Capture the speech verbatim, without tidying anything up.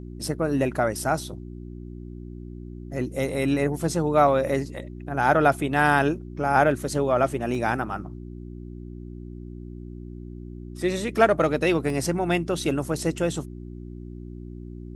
Ese con el del cabezazo. Él, él, él fuese jugado, él- eh, claro, la final, claro, él fuese jugado la final y gana, mano. Sí, sí, sí, claro, pero que te digo que en ese momento, si él no fuese hecho eso,